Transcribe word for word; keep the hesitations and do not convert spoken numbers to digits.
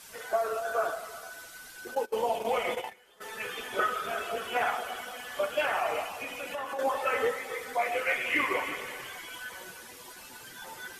It was a long way since he turned that to now. But now, he's the number one player right there in Europe.